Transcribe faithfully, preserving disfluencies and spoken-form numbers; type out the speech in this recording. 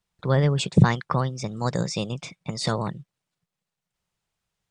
whether we should find coins and models in it, and so on.